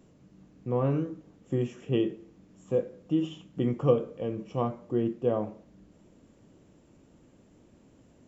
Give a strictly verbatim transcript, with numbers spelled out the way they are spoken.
Nonya Fish Head Saltish Beancurd and Char Kway Teow